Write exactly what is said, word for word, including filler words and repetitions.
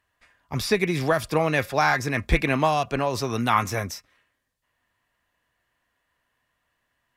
I'm sick of these refs throwing their flags and then picking them up and all this other nonsense.